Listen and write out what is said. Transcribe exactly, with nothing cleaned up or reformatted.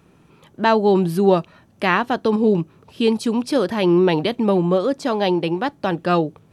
bao gồm rùa, cá và tôm hùm, khiến chúng trở thành mảnh đất màu mỡ cho ngành đánh bắt toàn cầu.